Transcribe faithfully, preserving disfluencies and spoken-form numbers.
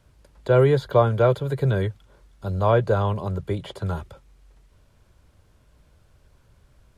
Darius climbed out of the canoe and lied down on the beach to nap.